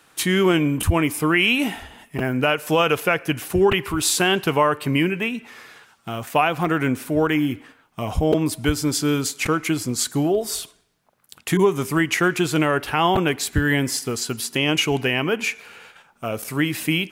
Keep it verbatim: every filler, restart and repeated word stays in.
two and twenty-three, and that flood affected forty percent of our community, uh, five hundred forty uh, homes, businesses, churches, and schools. Two of the three churches in our town experienced uh, substantial damage. Uh, three feet